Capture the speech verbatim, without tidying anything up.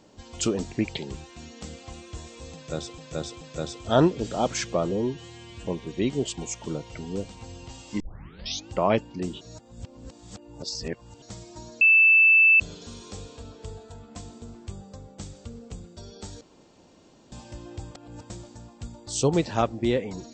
zu entwickeln. Das, das, das An- und Abspannen von Bewegungsmuskulatur ist deutlich sehr Somit haben wir in